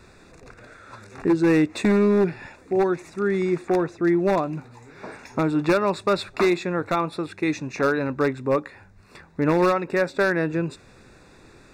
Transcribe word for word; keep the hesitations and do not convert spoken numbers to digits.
is a two four three four three one. There's a general specification or common specification chart in a Briggs book. We know we're on the cast iron engines.